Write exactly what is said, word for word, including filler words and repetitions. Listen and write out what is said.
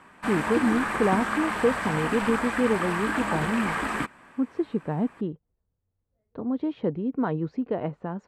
teacher نے class میں صرف میرے بیٹے کے رویے کے بارے میں مجھ سے شکایت کی تو مجھے شدید مایوسی کا احساس